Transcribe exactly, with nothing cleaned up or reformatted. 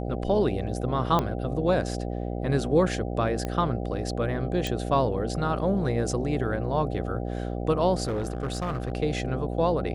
Napoleon is the Muhammad of the West, and is worshipped by his commonplace but ambitious followers not only as a leader and lawgiver, but also as the personification of equality.